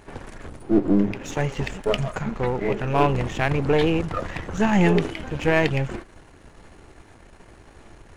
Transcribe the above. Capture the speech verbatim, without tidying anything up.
Mm-mm. Slice his fucking cockle with a long and shiny blade. Zion, the dragon.